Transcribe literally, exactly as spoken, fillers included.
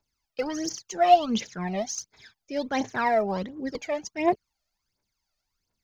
It was a strange furnace, fueled by firewood, with a transparent